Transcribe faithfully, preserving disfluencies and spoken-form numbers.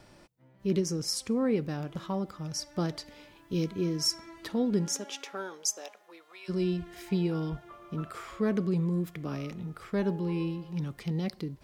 It is a story about the Holocaust, but it is told in such terms that we really feel incredibly moved by it, incredibly, you know, connected.